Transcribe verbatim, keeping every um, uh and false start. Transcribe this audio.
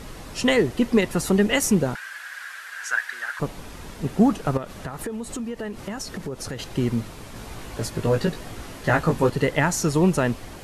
Schnell, gib mir etwas von dem Essen da, sagte Jakob. Gut, aber dafür musst du mir dein Erstgeburtsrecht geben. Das bedeutet, Jakob wollte der erste Sohn sein,